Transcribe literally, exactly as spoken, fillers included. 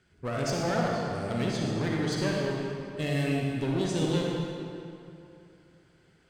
riding somewhere else. I mean, it's a regular schedule, and the reason to live